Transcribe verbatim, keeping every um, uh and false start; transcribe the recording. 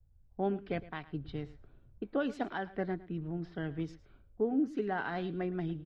home care packages. Ito ay isang alternatibong service kung sila ay may mahigit